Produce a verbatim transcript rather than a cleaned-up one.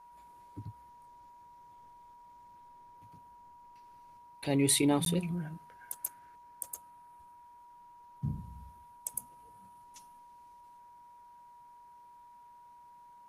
Can you see now, sir?